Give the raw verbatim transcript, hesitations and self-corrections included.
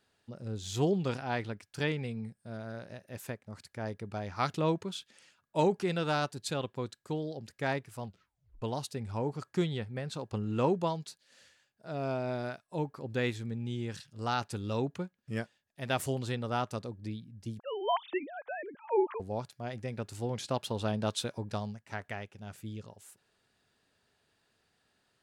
uh, zonder eigenlijk training uh, effect nog te kijken bij hardlopers. Ook inderdaad hetzelfde protocol om te kijken van belasting hoger. Kun je mensen op een loopband uh, ook op deze manier laten lopen? Ja. En daar vonden ze inderdaad dat ook die, die wordt. Maar ik denk dat de volgende stap zal zijn dat ze ook dan gaan kijken naar vier of